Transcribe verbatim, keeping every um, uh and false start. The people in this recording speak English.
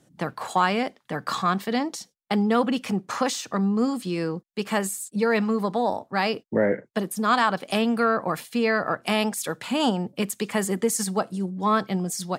They're quiet, they're confident, and nobody can push or move you because you're immovable, right? Right. But it's not out of anger or fear or angst or pain. It's because this is what you want and this is what